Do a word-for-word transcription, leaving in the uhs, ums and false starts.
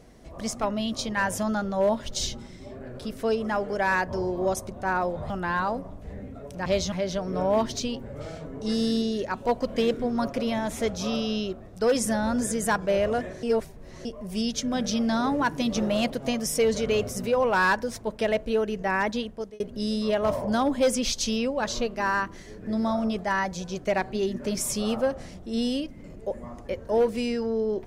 principalmente na Zona Norte, que foi inaugurado o Hospital Regional da região, região Norte, e há pouco tempo uma criança de dois anos, Isabela, vítima de não atendimento, tendo seus direitos violados, porque ela é prioridade e, poder, e ela não resistiu a chegar numa unidade de terapia intensiva e houve o,